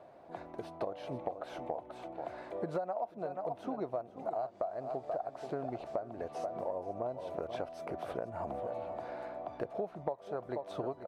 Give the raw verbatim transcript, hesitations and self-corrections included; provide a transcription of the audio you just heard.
des deutschen Boxsports. Mit seiner offenen und zugewandten Art beeindruckte Axel mich beim letzten Euromines Wirtschaftsgipfel in Hamburg. Der Profiboxer blickt zurück